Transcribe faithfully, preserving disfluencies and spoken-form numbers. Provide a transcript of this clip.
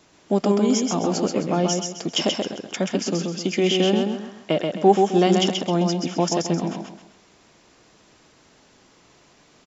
Motorists are also advised to check the traffic situation at both land checkpoints before setting off.